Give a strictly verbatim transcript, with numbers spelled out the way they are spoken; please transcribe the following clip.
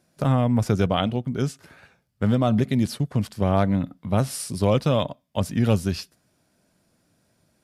haben, was ja sehr beeindruckend ist. Wenn wir mal einen Blick in die Zukunft wagen, was sollte aus Ihrer Sicht